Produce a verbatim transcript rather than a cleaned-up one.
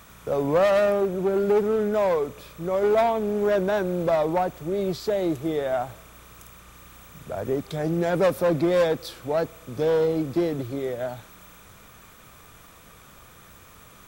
The world will little note, nor long remember what we say here, but it can never forget what they did here.